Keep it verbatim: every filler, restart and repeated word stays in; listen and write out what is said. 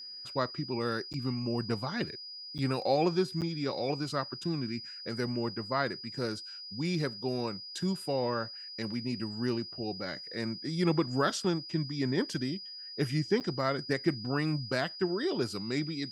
That's why people are even more divided. You know, all of this media, all of this opportunity, and they're more divided because we have gone too far and we need to really pull back. And, you know, but wrestling can be an entity, if you think about it, that could bring back the realism. Maybe it